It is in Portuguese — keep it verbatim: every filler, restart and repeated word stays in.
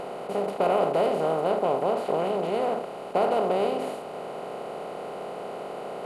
Tem que esperar dez anos, né, para o avanço. Hoje em dia, cada mês